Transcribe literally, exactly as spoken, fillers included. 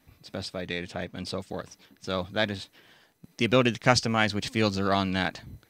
specify data type, and so forth. So that is the ability to customize which fields are on that